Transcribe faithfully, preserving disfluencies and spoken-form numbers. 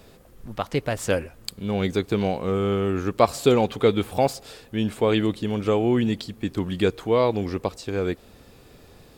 Vous partez pas seul? Non, exactement. Euh, je pars seul en tout cas de France, mais une fois arrivé au Kilimandjaro, une équipe est obligatoire, donc je partirai avec.